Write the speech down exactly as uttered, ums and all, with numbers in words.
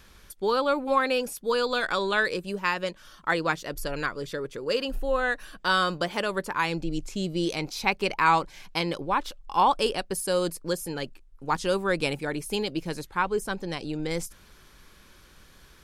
Spoiler warning, spoiler alert if you haven't already watched the episode. I'm not really sure what you're waiting for, um, but head over to I M D B T V and check it out and watch all eight episodes. Listen, like, watch it over again if you've already seen it because there's probably something that you missed.